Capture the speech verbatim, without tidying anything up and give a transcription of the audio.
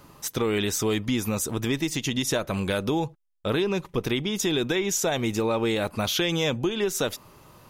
строили свой бизнес в две тысячи десятом году, рынок, потребители, да и сами деловые отношения были совсем